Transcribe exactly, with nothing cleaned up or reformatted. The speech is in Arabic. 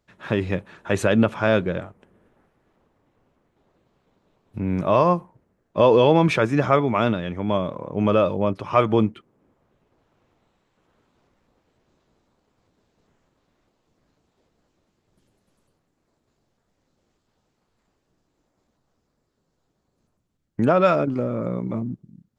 هي... هيساعدنا في حاجة يعني. مم، اه. اه هما مش عايزين يحاربوا معانا يعني، هما هما لا، هو انتوا حاربوا انتوا. لا لا لا.